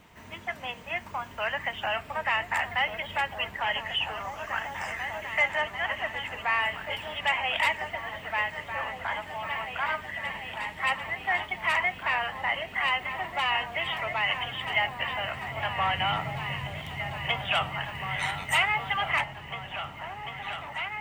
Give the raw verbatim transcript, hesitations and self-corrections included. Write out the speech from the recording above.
لیگ ملی کنترل فشار خون رو در سراسر کشور توی تاریخ شروع میکنه. فدراسیون پزشکی ورزشی و هیئت پزشکی ورزشی استان هرمزگان تصمیم داره که طرح سراسری ترویج ورزش رو برای پیشگیری از فشار خون بالا اجرا کنه.